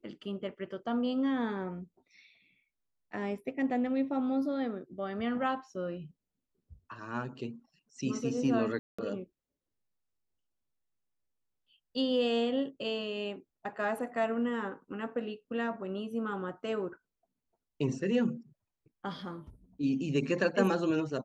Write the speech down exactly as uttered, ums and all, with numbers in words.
el que interpretó también a, a este cantante muy famoso de Bohemian Rhapsody. Ah, ok. Sí, no sí, sí, lo recuerdo. Y él eh, acaba de sacar una, una película buenísima, Amateur. ¿En serio? Ajá. ¿Y, y de qué trata es, más o menos la